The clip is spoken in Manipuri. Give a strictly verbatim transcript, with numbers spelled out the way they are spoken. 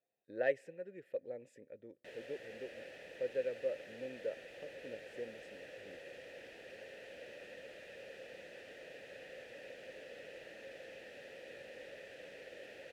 ꯂꯥꯏꯁꯪ ꯑꯗꯨꯒꯤ ꯐꯛꯂꯥꯡꯁꯤꯡ ꯑꯗꯨ ꯊꯣꯏꯗꯣꯛ ꯍꯦꯟꯗꯣꯛꯅ ꯐꯖꯔꯕ ꯅꯨꯡꯗ ꯍꯛꯇꯨꯅ ꯁꯦꯝꯕꯁꯤꯡ ꯑꯣꯏꯍꯜꯂꯤ꯫